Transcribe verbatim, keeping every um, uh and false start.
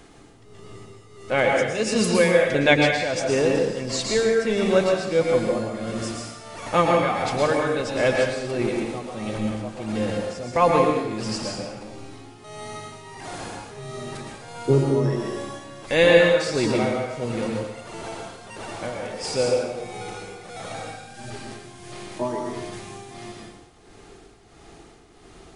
Alright, so this is where the next chest is. In Spiritomb, let's just go for water guns. Oh my gosh, water gun does absolutely something and I'm fucking dead. So I'm probably going to use this guy. Good point. And we're sleeping. Alright, so... Fine.